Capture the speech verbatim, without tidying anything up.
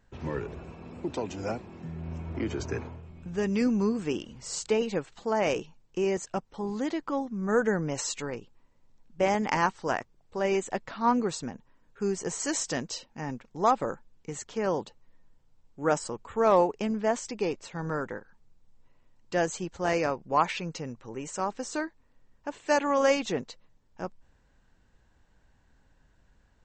Murdered. Who told you that? You just did. The new movie, State of Play, is a political murder mystery. Ben Affleck plays a congressman whose assistant and lover is killed. Russell Crowe investigates her murder. Does he play a Washington police officer? A federal agent?